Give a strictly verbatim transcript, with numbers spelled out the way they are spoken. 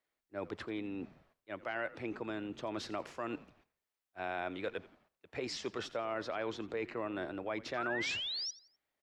you know, between you know Barrett, Pinkelman, Thomason up front. Um, you got the, the pace superstars, Isles and Baker on the, on the wide channels.